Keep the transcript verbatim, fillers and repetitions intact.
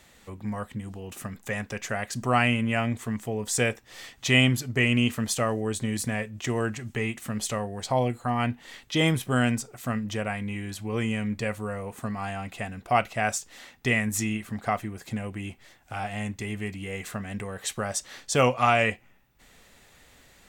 Mark Newbold from Fantha Tracks, Brian Young from Full of Sith, James Bainey from Star Wars Newsnet, George Bate from Star Wars Holocron, James Burns from Jedi News, William Devereaux from Ion Canon Podcast, Dan Z from Coffee with Kenobi, uh, and David Ye from Endor Express. So I